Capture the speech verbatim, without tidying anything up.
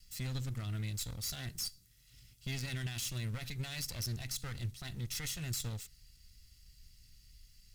field of agronomy and soil science. He is internationally recognized as an expert in plant nutrition and soil